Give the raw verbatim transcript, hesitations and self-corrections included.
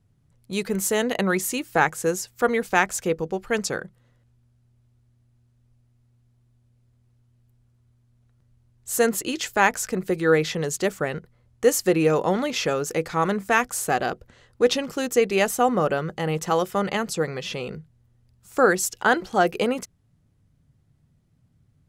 You can send and receive faxes from your fax-capable printer. Since each fax configuration is different, this video only shows a common fax setup, which includes a D S L modem and a telephone answering machine. First, unplug any